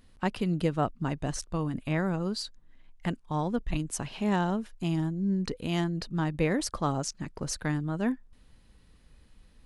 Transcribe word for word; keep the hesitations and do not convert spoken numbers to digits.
I can give up my best bow and arrows and all the paints I have and and my bear's claws necklace, grandmother.